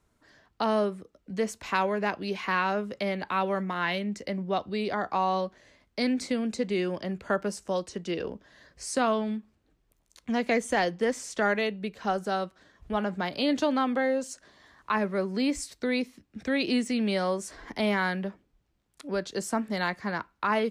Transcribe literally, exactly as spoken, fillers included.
of this power that we have in our mind and what we are all in tune to do and purposeful to do. So, like I said, this started because of one of my angel numbers. I released three three easy meals, and which is something I kind of I